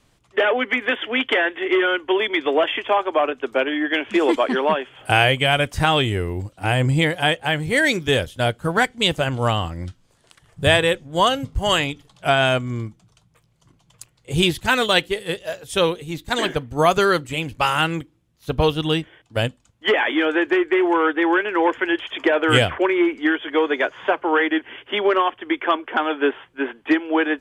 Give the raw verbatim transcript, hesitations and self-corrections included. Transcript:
That would be this weekend. You know, and believe me, the less you talk about it, the better you're going to feel about your life. I got to tell you, I'm here. I, I'm hearing this. Now, correct me if I'm wrong, that at one point, um, he's kind of like, uh, so he's kind of like the brother of James Bond, supposedly, right? Yeah, you know, they, they they were they were in an orphanage together. Yeah. And twenty-eight years ago, they got separated. He went off to become kind of this this dim-witted